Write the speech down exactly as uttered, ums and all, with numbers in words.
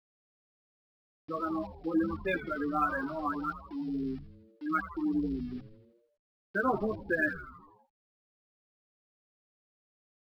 giocano, vogliono sempre arrivare, no, ai massimi, ai massimi livelli. Però forse